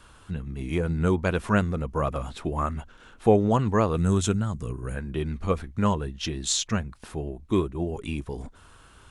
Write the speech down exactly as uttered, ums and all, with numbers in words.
Me, and no better friend than a brother, Tuan, for one brother knows another, and in perfect knowledge is strength for good or evil.